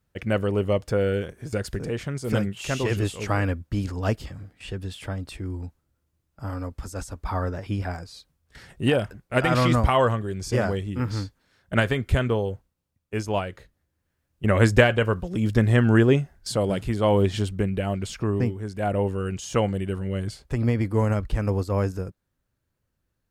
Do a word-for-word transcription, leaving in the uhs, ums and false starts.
like never live up to his expectations. And then like Kendall's Shiv is over. trying to be like him. Shiv is trying to, I don't know, possess a power that he has. Yeah, I think I she's know. power hungry in the same yeah. way he mm-hmm. is. And I think Kendall is like, you know, his dad never believed in him really. So like he's always just been down to screw think, his dad over in so many different ways. I think maybe growing up, Kendall was always the